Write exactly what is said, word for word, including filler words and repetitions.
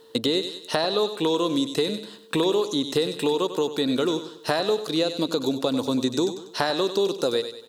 ಗೆ ಹ್ಯಾಲೋಕ್ಲೋರೋಮೀಥೇನ್, ಕ್ಲೋರೋಈಥೇನ್, ಕ್ಲೋರೋಪ್ರೋಪೇನ್ಗಳು ಹ್ಯಾಲೋ ಕ್ರಿಯಾತ್ಮಕ ಗುಂಪನ್ನು ಹೊಂದಿದ್ದು ಹ್ಯಾಲೋ ತೋರುತ್ತವೆ.